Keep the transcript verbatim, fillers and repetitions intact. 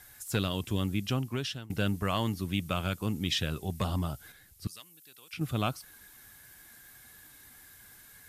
Bestsellerautoren wie John Grisham, Dan Brown sowie Barack und Michelle Obama. Zusammen mit der deutschen Verlags